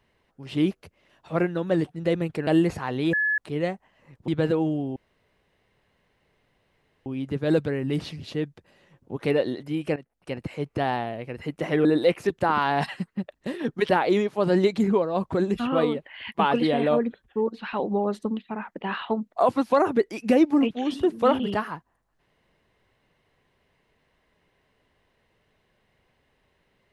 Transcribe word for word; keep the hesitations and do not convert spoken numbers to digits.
وجيك، حوار ان هما الاتنين دايما كانوا يلس عليه كده، وبدأوا ويديفلوب ريليشن شيب وكده. دي كانت كانت حته كانت حته حلوه للاكس بتاع بتاع ايمي، فضل يجري وراه كل اه، شويه كان كل بعديها شويه لو يحاول يبروز وبوظ لهم الفرح بتاعهم. اه في الفرح ب... جايبه like رفوش في الفرح ليه؟ بتاعها.